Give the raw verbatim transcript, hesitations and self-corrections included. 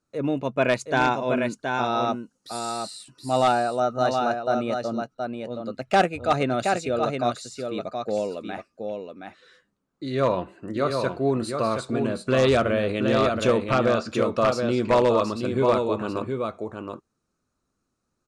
Ja mun papereista tää on, on uh, Malajalla taisi laittaa niin, että on, laittaa niin, on, on tuota kärkikahinoissa sijoilla kaksi kolme. Joo, jos Joo, ja kun taas menee playereihin ja Joe Pavelski on taas niin valoamassa hyvä, kun hän on.